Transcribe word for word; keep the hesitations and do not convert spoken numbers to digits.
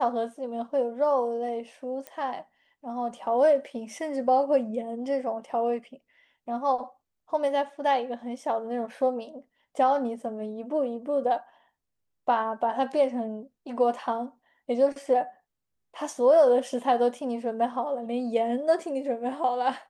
小盒子里面会有肉类、蔬菜，然后调味品，甚至包括盐这种调味品，然后后面再附带一个很小的那种说明，教你怎么一步一步的把把它变成一锅汤，也就是它所有的食材都替你准备好了，连盐都替你准备好了。